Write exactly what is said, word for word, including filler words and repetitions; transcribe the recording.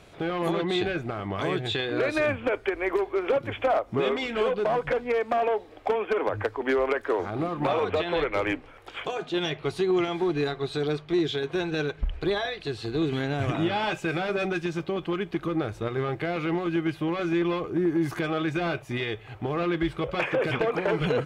Ne, ono, mi ne znamo. Hoće, ne, ne znate, nego, znate šta, ne, mi no, da... Balkan je malo konzerva, kako bi vam rekao, malo zatvoren, ali... Hoće neko, siguran budi, ako se raspiše tender, prijavit će se da uzme najvažnije. Ja se nadam da će se to otvoriti kod nas, ali vam kažem, ovdje bi se ulazilo iz kanalizacije, morali bi iskopati katakombe.